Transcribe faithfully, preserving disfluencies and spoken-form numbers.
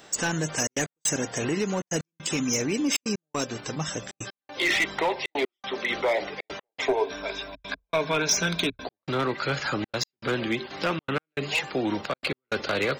ځان له تریاکو سره تړلي معتدل کیمیاوي نشي موادو ته مخه کړي. په افغانستان کې د کوکنارو کښت همداسې بند وي، دا معنا لري چې په اروپا کې به له تریاکو